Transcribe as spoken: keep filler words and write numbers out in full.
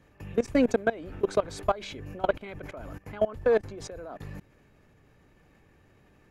This thing to me looks like a spaceship, not a camper trailer. How on earth do you set it up?